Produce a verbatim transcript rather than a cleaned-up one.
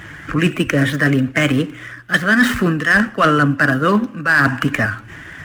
polítiques de l'imperi es van esfondrar quan l'emperador va abdicar.